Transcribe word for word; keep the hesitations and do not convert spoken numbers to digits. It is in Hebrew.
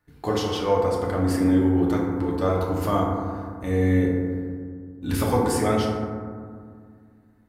כל שרשראות האספקה מסין היו באותה, באותה תקופה, אה, לפחות בסימן שם.